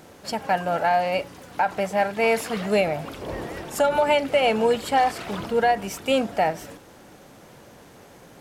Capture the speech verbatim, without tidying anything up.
Mucha calor, a, a pesar de eso llueve. Somos gente de muchas culturas distintas.